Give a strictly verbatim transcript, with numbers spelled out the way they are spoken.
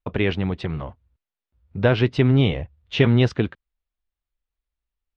по-прежнему темно. Даже темнее, чем несколько